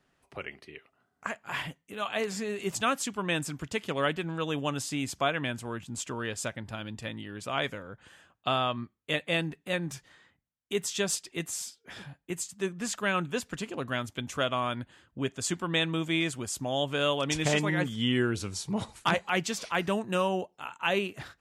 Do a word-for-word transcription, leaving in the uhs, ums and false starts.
putting to you? I, I you know, I, it's not Superman's in particular. I didn't really want to see Spider-Man's origin story a second time in ten years either. Um, and and, and it's just it's it's the, this ground, this particular ground's been tread on with the Superman movies, with Smallville. I mean, it's just like I, years of Smallville. I, I just I don't know. I